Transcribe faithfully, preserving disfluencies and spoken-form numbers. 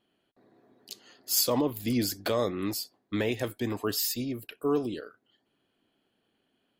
Some of these guns may have been received earlier.